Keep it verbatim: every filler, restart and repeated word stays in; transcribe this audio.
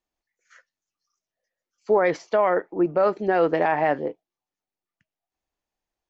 For a start, we both know that I have it.